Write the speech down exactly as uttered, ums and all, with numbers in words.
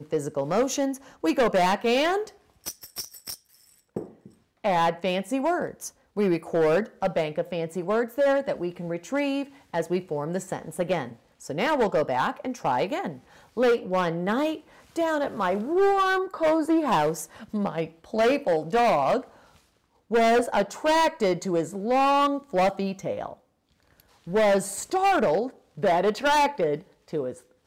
physical motions. We go back and add fancy words. We record a bank of fancy words there that we can retrieve as we form the sentence again. So now we'll go back and try again. Late one night, down at my warm, cozy house, my playful dog was attracted to his long, fluffy tail. Was startled, but attracted to his